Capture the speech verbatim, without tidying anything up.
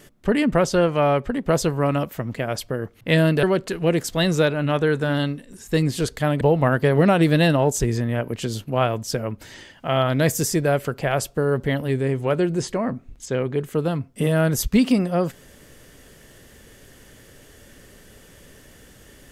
Pretty impressive, uh, pretty impressive run up from Casper. And what what explains that, and other than things just kind of bull market, we're not even in alt season yet, which is wild. So uh, nice to see that for Casper. Apparently they've weathered the storm, so good for them. And speaking of